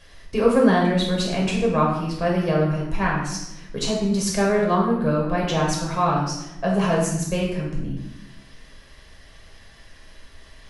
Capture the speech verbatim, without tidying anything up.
The overlanders were to enter the Rockies by the Yellowhead Pass, which had been discovered long ago by Jasper Hawes of the Hudson's Bay Company.